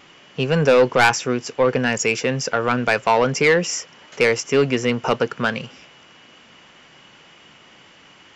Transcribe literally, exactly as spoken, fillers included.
Even though grassroots organizations are run by volunteers, they are still using public money.